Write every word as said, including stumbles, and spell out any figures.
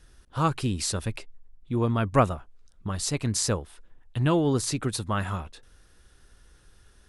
Hark ye, Suffolk, you are my brother, my second self, and know all the secrets of my heart.